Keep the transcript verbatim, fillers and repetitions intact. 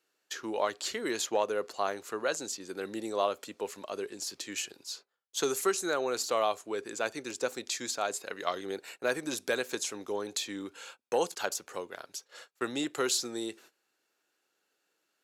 who are curious while they're applying for residencies, and they're meeting a lot of people from other institutions. So the first thing that I want to start off with is I think there's definitely two sides to every argument, and I think there's benefits from going to both types of programs. For me personally,